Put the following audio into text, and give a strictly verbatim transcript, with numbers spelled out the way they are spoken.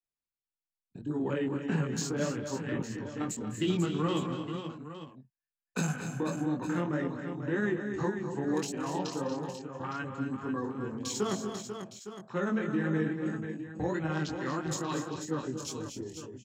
to do away with selling some demon rum, but will become a very potent force and also trying to promote women's suffrage. Clara McDermott organized the Arkansas Equal Suffrage Association.